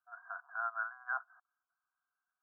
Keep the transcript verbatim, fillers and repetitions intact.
Saturnalia